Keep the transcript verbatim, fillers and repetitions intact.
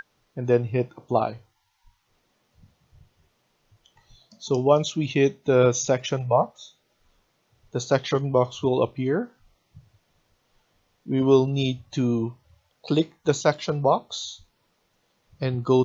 and then hit apply. So once we hit the section box, the section box will appear. We will need to click the section box and go